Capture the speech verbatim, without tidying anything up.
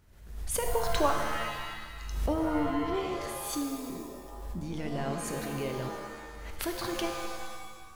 C'est pour toi. Oh, merci, dit Lola en se régalant. Votre gâteau.